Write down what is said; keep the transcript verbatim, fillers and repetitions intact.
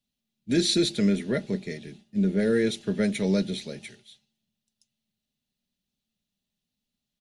This system is replicated in the various provincial legislatures.